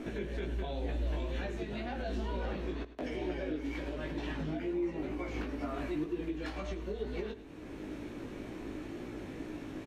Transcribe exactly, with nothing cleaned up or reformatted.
Oh, I said they have that something. I think we'll do a good job.